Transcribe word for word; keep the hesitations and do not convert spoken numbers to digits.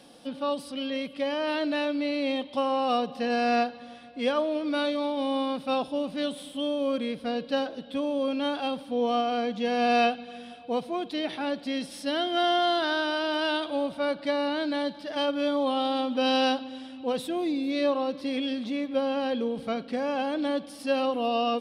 الفصل كان ميقاتا يوم ينفخ في الصور فتأتون أفواجا وفتحت السماء فكانت أبوابا وسيرت الجبال فكانت سرابا